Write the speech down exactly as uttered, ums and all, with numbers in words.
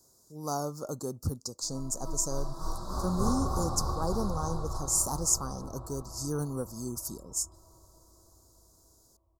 love a good predictions episode. For me, it's right in line with how satisfying a good year in review feels.